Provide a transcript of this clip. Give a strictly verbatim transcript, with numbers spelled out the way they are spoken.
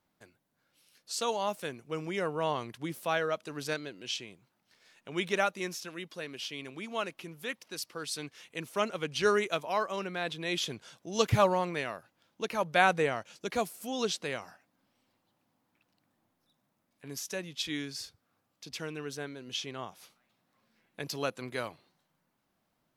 So often when we are wronged, we fire up the resentment machine and we get out the instant replay machine and we want to convict this person in front of a jury of our own imagination. Look how wrong they are. Look how bad they are. Look how foolish they are. And instead you choose to turn the resentment machine off and to let them go.